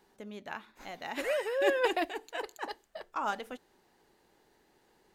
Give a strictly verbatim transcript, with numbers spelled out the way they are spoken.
Middag är det. Ja, det får